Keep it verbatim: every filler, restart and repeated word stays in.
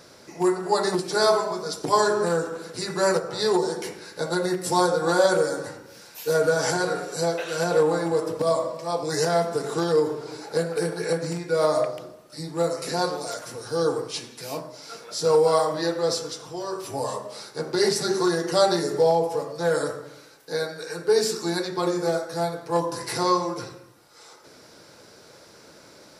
When, when he was traveling with his partner, he ran a Buick, and then he'd fly the rat in, and uh, had, her, had, had her way with about probably half the crew, and, and, and he'd, uh, he'd rent a Cadillac for her when she'd come. So uh, we had wrestlers court for him, and basically it kind of evolved from there. And, and basically anybody that kind of broke the code